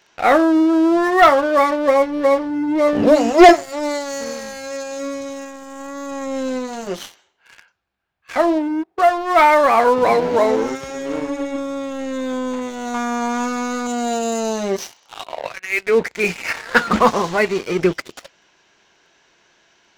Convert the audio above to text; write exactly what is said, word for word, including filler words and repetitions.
Oh, wat een doekje. Oh, wat een doekje.